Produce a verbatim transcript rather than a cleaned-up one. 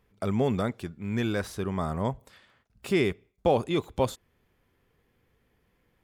al mondo, anche nell'essere umano, che po- io posso